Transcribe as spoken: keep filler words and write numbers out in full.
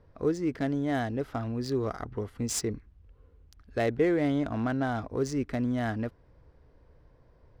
Ozi kanya ne famuzi wɔ abrɔfin sem. Liberian yi ɔmana ozi kanya ne